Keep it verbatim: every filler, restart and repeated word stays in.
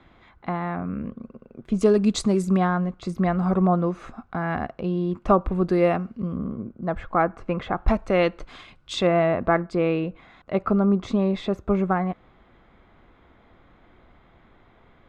um, fizjologicznych zmian czy zmian hormonów e, i to powoduje m, na przykład większy apetyt czy bardziej ekonomiczniejsze spożywanie.